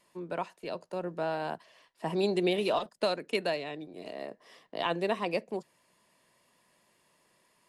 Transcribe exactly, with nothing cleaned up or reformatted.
براحتي أكتر، ب فاهمين دماغي أكتر كده يعني، آآ عندنا حاجات